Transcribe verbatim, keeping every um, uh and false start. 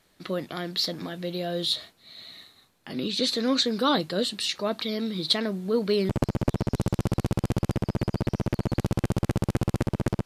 point nine percent of my videos. And he's just an awesome guy. Go subscribe to him. His channel will be in